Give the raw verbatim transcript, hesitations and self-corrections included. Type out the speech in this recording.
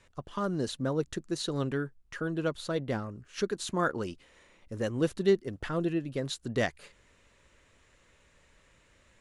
Upon this, Melek took the cylinder, turned it upside down, shook it smartly, and then lifted it and pounded it against the deck.